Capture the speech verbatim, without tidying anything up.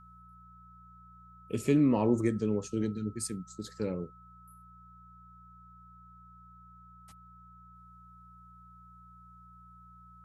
الفيلم معروف جدا ومشهور جدا وكسب فلوس كتير قوي.